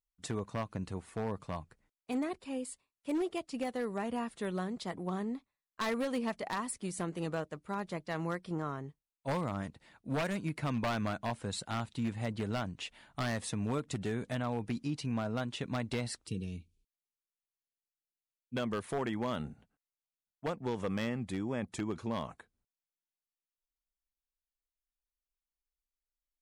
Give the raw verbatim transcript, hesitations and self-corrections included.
two o'clock until four o'clock. In that case, can we get together right after lunch at one? I really have to ask you something about the project I'm working on. All right. Why don't you come by my office after you've had your lunch? I have some work to do and I will be eating my lunch at my desk today. Number forty-one. What will the man do at two o'clock?